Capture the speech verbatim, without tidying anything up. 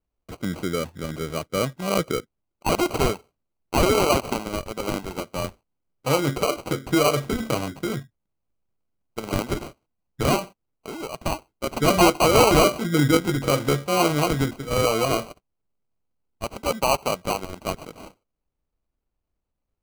Künstler sagte, I liked it. I liked it. I really liked when uh, the Linda got that. I only got two out of six times too. Yeah. That's good. I really liked it. Been good to the cut. That's fine. Not a good. Uh, yeah. I think I thought that Jonathan got it.